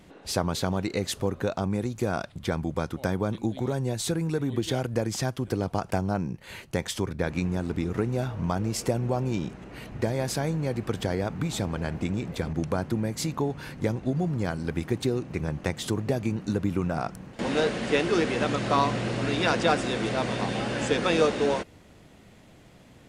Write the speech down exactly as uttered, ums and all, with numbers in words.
Sama-sama diekspor ke Amerika, jambu batu Taiwan ukurannya sering lebih besar dari satu telapak tangan. Tekstur dagingnya lebih renyah, manis dan wangi. Daya saingnya dipercaya bisa menandingi jambu batu Meksiko yang umumnya lebih kecil dengan tekstur daging lebih lunak.